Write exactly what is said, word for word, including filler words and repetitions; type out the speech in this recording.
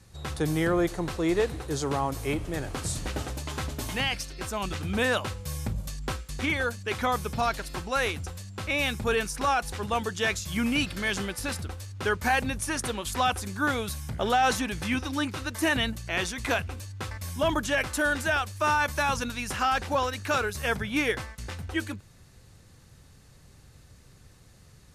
to nearly completed is around eight minutes. Next, it's on to the mill. Here, they carve the pockets for blades and put in slots for Lumberjack's unique measurement system. Their patented system of slots and grooves allows you to view the length of the tenon as you're cutting. Lumberjack turns out five thousand of these high-quality cutters every year. You can